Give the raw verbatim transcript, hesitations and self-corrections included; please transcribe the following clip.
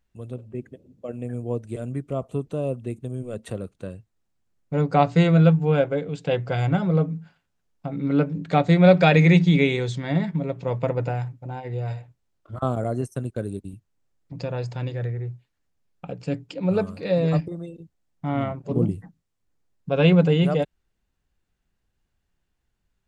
मतलब देखने पढ़ने में बहुत ज्ञान भी प्राप्त होता है और देखने में भी अच्छा लगता है। मतलब काफी मतलब वो है भाई उस टाइप का है ना, मतलब हम मतलब काफी मतलब कारीगरी की गई है उसमें, मतलब प्रॉपर बताया बनाया गया है। हाँ, राजस्थानी कारीगरी। अच्छा राजस्थानी कारीगरी। अच्छा क्या- मतलब हाँ, यहाँ अ, पे मैं। हाँ हम्म, बोलो। बोलिए। बताइए बताइए यहाँ क्या।